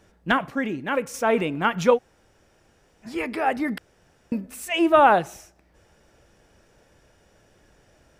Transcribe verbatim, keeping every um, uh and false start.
Not pretty, not exciting, not joke. Yeah, God, you're good. Save us.